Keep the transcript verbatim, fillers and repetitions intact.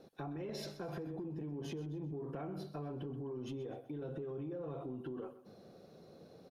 A més, ha fet contribucions importants a l'antropologia i la teoria de la cultura.